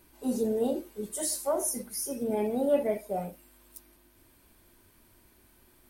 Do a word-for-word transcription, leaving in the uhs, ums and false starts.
Igenni yettusefḍ seg usigna-nni aberkan.